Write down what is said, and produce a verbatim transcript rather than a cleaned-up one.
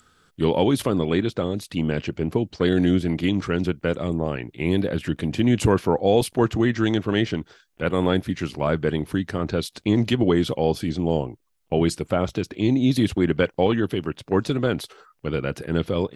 You'll always find the latest odds, team matchup info, player news, and game trends at BetOnline. And as your continued source for all sports wagering information, BetOnline features live betting, free contests, and giveaways all season long. Always the fastest and easiest way to bet all your favorite sports and events, whether that's N F L,